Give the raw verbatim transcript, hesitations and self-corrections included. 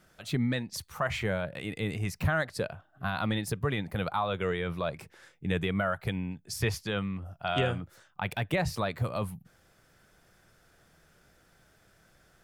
such immense pressure in, in his character. Uh, I mean, it's a brilliant kind of allegory of like, you know, the American system. Um, yeah. I, I guess like of